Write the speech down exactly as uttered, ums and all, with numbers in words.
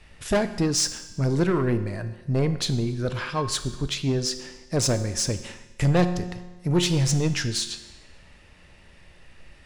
Fact is, my literary man named to me that a house with which he is, as I may say, connected, in which he has an interest,